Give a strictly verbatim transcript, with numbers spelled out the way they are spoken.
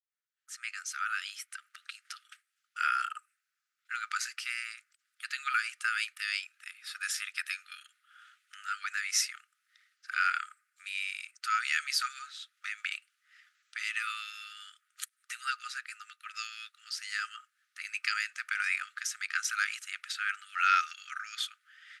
se me cansaba la vista un poquito. Ah, lo que pasa es que yo tengo la vista veinte veinte, eso es decir que tengo una buena visión. O sea, mi, todavía mis ojos ven bien, pero tengo una cosa que no me acuerdo cómo se llama técnicamente, pero digamos que se me cansa la vista y empiezo a ver nublado, borroso.